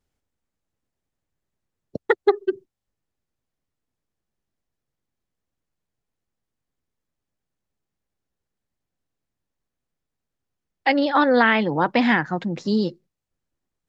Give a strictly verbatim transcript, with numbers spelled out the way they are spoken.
อันนี้ออนไลน์หรือว่าไปหาเขาถึงที่